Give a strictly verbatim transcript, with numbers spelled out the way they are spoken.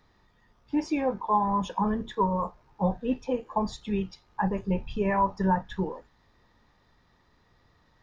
Plusieurs granges alentour ont été construites avec les pierres de la tour.